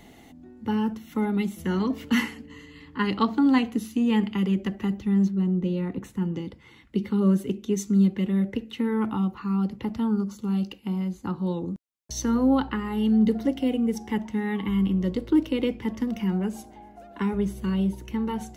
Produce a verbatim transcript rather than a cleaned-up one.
But for myself, I often like to see and edit the patterns when they are extended, because it gives me a better picture of how the pattern looks like as a whole. So I'm duplicating this pattern, and in the duplicated pattern canvas, I resize canvas